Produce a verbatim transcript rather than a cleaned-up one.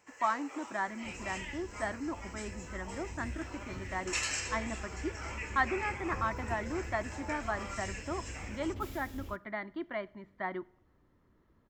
పాయింట్ను ప్రారంభించడానికి సర్వ్ను ఉపయోగించడంలో సంతృప్తి చెందుతారు. అయినప్పటికీ అధునాతన ఆటగాళ్లు తరచుగా వారి సర్వ్తో గెలుపు షాట్ను కొట్టడానికి ప్రయత్నిస్తారు.